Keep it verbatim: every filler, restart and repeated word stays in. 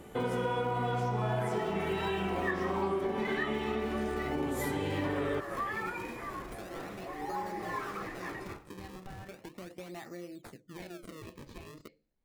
Because they're not ready to ready to change it.